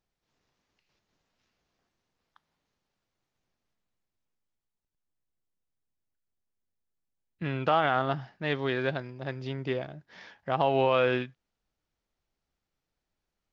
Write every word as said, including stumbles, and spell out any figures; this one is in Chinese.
嗯，当然了，那部也是很很经典。然后我